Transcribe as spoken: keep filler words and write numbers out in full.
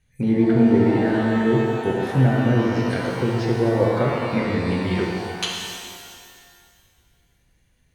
n'ebitundu ebiriraanayo okufuna amazzi agakozesebwa awaka ne mu nnimiro.